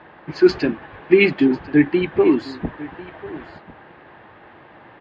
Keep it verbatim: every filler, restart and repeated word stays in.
System, please do the T-pose.